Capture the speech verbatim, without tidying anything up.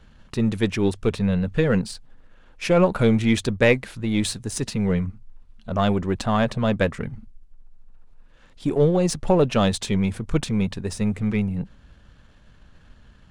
individuals put in an appearance, Sherlock Holmes used to beg for the use of the sitting room, and I would retire to my bedroom. He always apologized to me for putting me to this inconvenience.